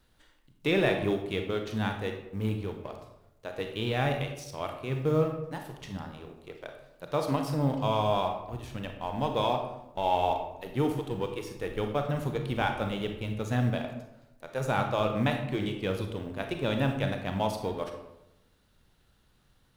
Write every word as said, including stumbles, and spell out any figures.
Tényleg jó képből csinált egy még jobbat. Tehát egy á i egy szar képből nem fog csinálni jó képet. Tehát az maximum, a, hogy is mondjam, a maga a, egy jó fotóból készített jobbat nem fogja kiváltani egyébként az embert. Tehát ezáltal megkönnyíti az utómunkát. Igen, hogy nem kell nekem maszkolgatni